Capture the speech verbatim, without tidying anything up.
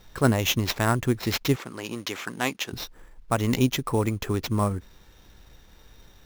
Inclination is found to exist differently in different natures, but in each according to its mode.